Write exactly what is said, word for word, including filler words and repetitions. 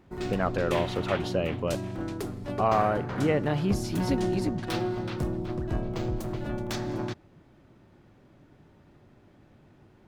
been out there at all, so it's hard to say. But uh, yeah, no, he's he's a he's a.